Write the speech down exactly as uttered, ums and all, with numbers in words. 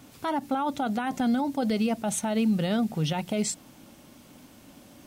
Para Plauto, a data não poderia passar em branco, já que a história